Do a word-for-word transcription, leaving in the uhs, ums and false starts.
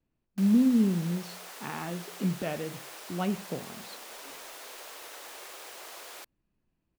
means as embedded life forms.